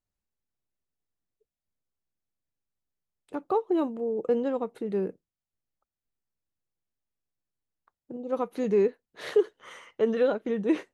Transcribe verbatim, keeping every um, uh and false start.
약간 그냥 뭐 앤드류 가필드, 앤드류 가필드, 앤드류 가필드.